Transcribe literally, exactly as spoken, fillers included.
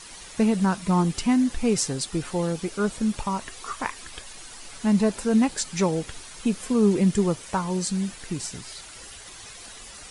They had not gone ten paces before the earthen pot cracked, and at the next jolt he flew into a thousand pieces.